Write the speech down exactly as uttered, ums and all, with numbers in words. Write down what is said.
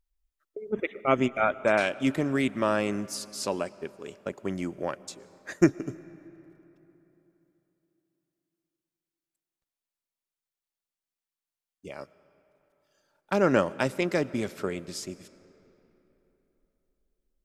With the caveat that you can read minds selectively, like when you want to. Yeah. I don't know. I think I'd be afraid to see the